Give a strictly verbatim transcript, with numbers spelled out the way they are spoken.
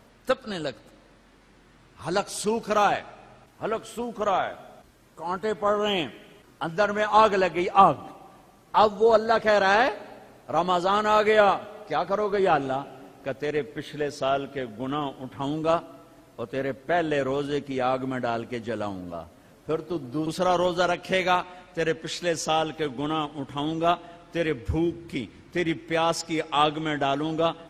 तपने लगता। हलक सूख रहा है, हलक सूख रहा है, कांटे पड़ रहे हैं, अंदर में आग लग गई, आग। अब वो अल्लाह कह रहा है रमजान आ गया, क्या करोगे या अल्लाह? का तेरे पिछले साल के गुनाह उठाऊंगा और तेरे पहले रोजे की आग में डाल के जलाऊंगा। फिर तू दूसरा रोजा रखेगा, तेरे पिछले साल के गुनाह उठाऊंगा, तेरे भूख की, तेरी प्यास की आग में डालूंगा,